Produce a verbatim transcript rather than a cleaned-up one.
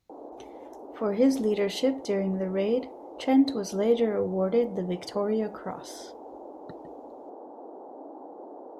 For his leadership during the raid, Trent was later awarded the Victoria Cross.